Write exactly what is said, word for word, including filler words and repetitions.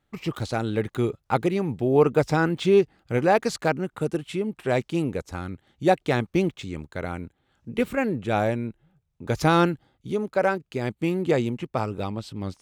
چھُ کھسان لٔڑکہٕ اگر یِم بور گژھان چھِ رِلیکٕس کرنہٕ خٲطرٕ چھِ یِم ٹریکِنگ گژھان یا کیمپِنگ چھِ یِم کران ڈفرنٹ جاین گژھان یِم کران کیمپِنگ یا یِم چھِ پہلگامس منٛز